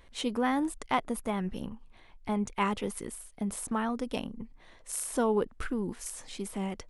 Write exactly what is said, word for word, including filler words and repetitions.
She glanced at the stamping and addresses and smiled again. "So it proves," she said,